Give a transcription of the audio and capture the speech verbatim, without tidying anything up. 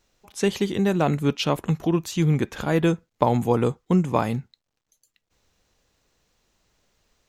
hauptsächlich in der Landwirtschaft und produzieren Getreide, Baumwolle und Wein.